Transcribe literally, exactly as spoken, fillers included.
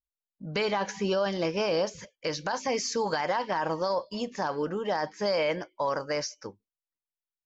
Berak zioen legez, ez bazaizu garagardo hitza bururatzen, ordeztu.